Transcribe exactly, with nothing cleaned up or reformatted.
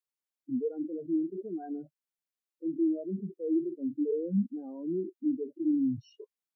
Durante las siguientes semanas, continuaron sus feudos con Flair, Naomi y Becky Lynch.